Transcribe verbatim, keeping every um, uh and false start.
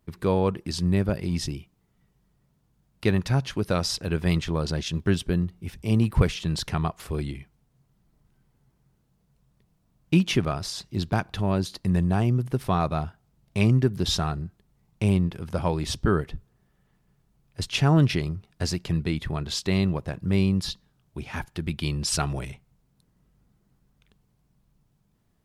of God is never easy. Get in touch with us at Evangelisation Brisbane if any questions come up for you. Each of us is baptised in the name of the Father and of the Son and of the Holy Spirit. As challenging as it can be to understand what that means, we have to begin somewhere.